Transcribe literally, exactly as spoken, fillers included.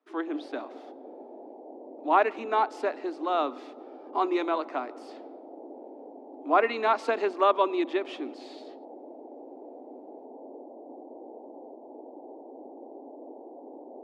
for himself. Why did he not set his love on the Amalekites? Why did he not set his love on the Egyptians?